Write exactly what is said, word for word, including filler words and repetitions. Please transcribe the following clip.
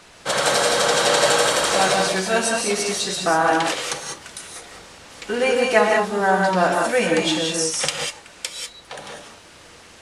So just reverse a few stitches back. Leave a gap of around about three inches.